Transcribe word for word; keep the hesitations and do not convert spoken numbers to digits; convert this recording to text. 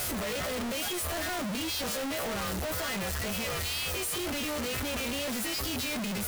बड़े परिंदे किस तरह बीस शक्ल में उड़ान को कायम रखते हैं। इसकी वीडियो देखने के लिए विजिट कीजिए बी बी